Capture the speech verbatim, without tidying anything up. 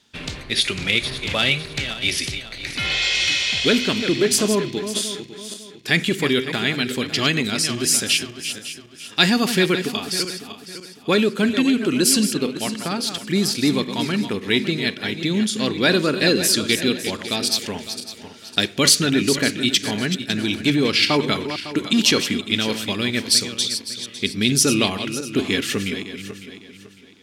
is to make buying easy. Welcome to Bits About Books. Thank you for your time and for joining us in this session. I have a favor to ask. While you continue to listen to the podcast, please leave a comment or rating at iTunes or wherever else you get your podcasts from. I personally look at each comment and will give you a shout out to each of you in our following episodes. It means a lot to hear from you.